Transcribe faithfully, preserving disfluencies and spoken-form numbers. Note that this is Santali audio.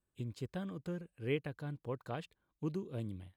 ᱤᱧ ᱪᱮᱛᱟᱱ ᱩᱛᱟᱹᱨ ᱨᱮᱴ ᱟᱠᱟᱱ ᱯᱚᱰᱠᱟᱥᱴ ᱩᱫᱩᱜ ᱟᱹᱧ ᱢᱮ